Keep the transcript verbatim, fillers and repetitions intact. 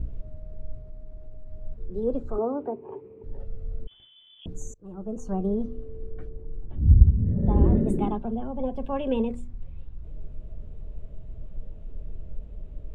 Beautiful, but my oven's ready. I just got out from the oven after forty minutes.